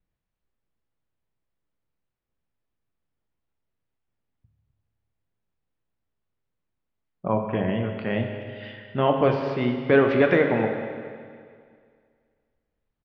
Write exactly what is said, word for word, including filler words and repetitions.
Ok, ok. No, pues sí, pero fíjate que como,